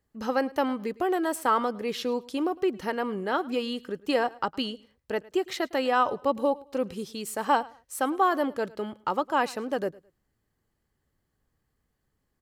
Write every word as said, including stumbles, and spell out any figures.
भवन्तं विपणनसामग्रिषु किमपि धनं न व्ययीकृत्य अपि प्रत्यक्षतया उपभोक्तृभिः सह संवादं कर्तुम् अवकाशं ददत्।